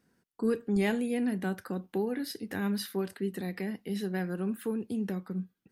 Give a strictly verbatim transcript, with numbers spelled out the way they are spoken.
Goed in heal jier neidat Kurt Boris út Amersfoart kwytrekke, is er wer werom fûn yn Dokkum.